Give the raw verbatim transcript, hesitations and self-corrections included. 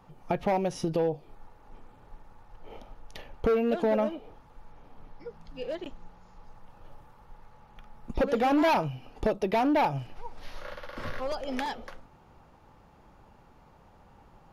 I promise the door. Put it in the oh, corner. Get ready. Put the gun down. Put the gun down. I'll let you know.